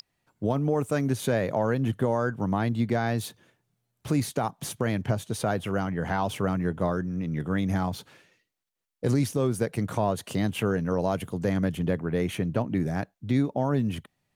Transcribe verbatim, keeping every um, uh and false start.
One more thing to say, Orange Guard, remind you guys, please stop spraying pesticides around your house, around your garden, in your greenhouse. At least those that can cause cancer and neurological damage and degradation. Don't do that. Do Orange